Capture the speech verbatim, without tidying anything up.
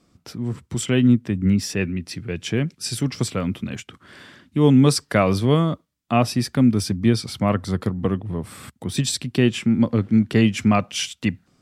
в последните дни, седмици вече, се случва следното нещо. Илон Мъск казва: аз искам да се бия с Марк Закърбърг в класически кейдж, кейдж матч тип